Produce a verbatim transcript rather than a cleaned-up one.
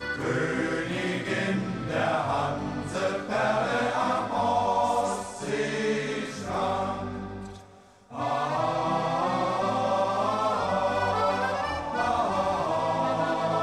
Königin der Hanseperle am Ostseestrand. Ah, ah, ah, ah.